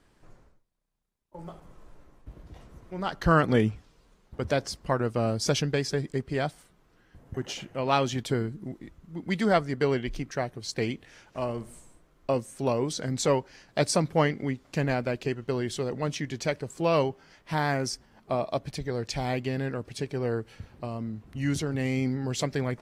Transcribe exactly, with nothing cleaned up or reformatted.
Well, not, well, not currently, but that's part of uh, session-based A P F, which allows you to, we do have the ability to keep track of state of of flows, and so at some point we can add that capability so that once you detect a flow has uh, a particular tag in it or a particular um, username or something like